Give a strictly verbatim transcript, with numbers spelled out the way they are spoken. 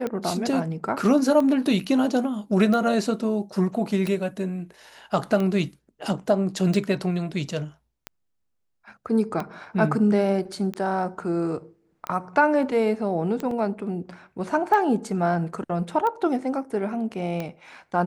실제로 라면 진짜 아닌가? 그런 사람들도 있긴 하잖아. 우리나라에서도 굵고 길게 갔던 악당도, 있- 악당 전직 대통령도 있잖아. 그니까. 아, 음, 근데 진짜 그 악당에 대해서 어느 순간 좀 뭐 상상이 있지만 그런 철학적인 생각들을 한 게